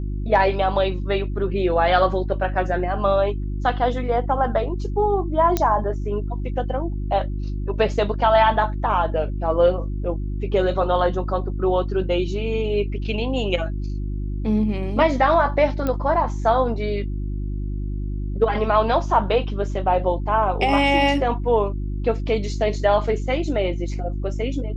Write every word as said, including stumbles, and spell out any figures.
E aí minha mãe veio pro Rio, aí ela voltou pra casa da minha mãe. Só que a Julieta, ela é bem, tipo, viajada, assim, então fica tranquilo. É, eu percebo que ela é adaptada, que ela, eu fiquei levando ela de um canto pro outro desde pequenininha. Uhum. Mas dá um aperto no coração de do animal não saber que você vai voltar. O é... máximo de tempo que eu fiquei distante dela foi seis meses, que ela ficou seis meses